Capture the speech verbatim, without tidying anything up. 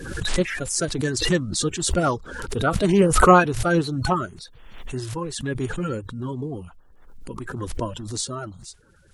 that Hysh hath set against him such a spell, that after he hath cried a thousand times, his voice may be heard no more, but becometh part of the silence.